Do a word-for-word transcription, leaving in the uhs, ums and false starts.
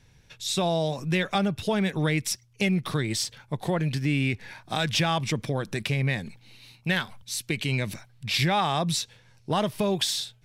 saw their unemployment rates increase, according to the uh, jobs report that came in. Now, speaking of jobs, a lot of folks